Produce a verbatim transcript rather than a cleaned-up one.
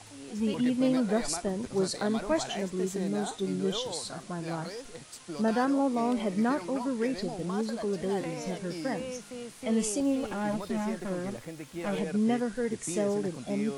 The evening thus spent was unquestionably the most delicious of my life. Madame Lalande had not overrated the musical abilities of her friends, and the singing I had heard I had never heard excelled in any